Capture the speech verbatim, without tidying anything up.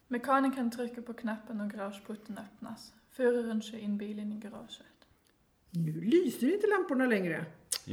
Mekanikern trycker på knappen och garageporten öppnas. Föraren kör in bilen i garaget. Nu lyser inte lamporna längre.